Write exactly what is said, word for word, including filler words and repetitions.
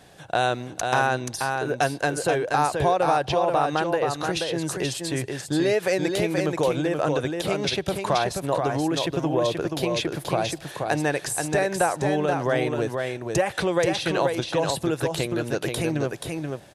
Um, and, and, and, and so, and, and so part of our job, our mandate as Christians is to live in the kingdom of God, live under the kingship of Christ, not the rulership of the world, but the kingship of Christ, and then extend that rule and reign with declaration of the gospel of the kingdom, that the kingdom of